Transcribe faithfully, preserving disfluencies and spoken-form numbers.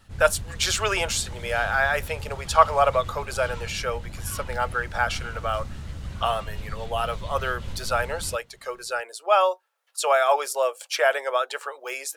that's just really interesting to me. I, I think, you know, we talk a lot about co-design on this show because it's something I'm very passionate about. Um, and, you know, a lot of other designers like to co-design as well. So I always love chatting about different ways